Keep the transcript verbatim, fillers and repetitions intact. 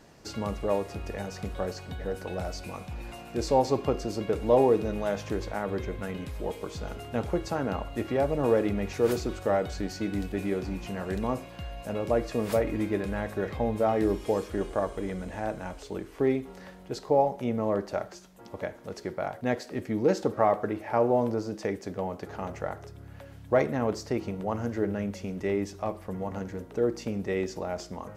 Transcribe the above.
this month relative to asking price compared to last month. This also puts us a bit lower than last year's average of ninety-four percent. Now, quick timeout. If you haven't already, make sure to subscribe so you see these videos each and every month. And I'd like to invite you to get an accurate home value report for your property in Manhattan absolutely free. Just call, email, or text. Okay, let's get back. Next, if you list a property, how long does it take to go into contract? Right now it's taking one hundred nineteen days, up from one hundred thirteen days last month.